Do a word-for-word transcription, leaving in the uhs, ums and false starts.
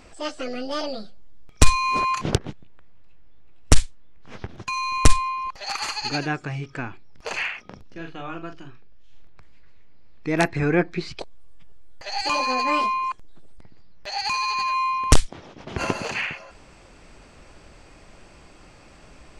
Sir समंदर में। गधा कहीं का। चल सवाल बता। तेरा फेवरेट फिश? सर गोबर।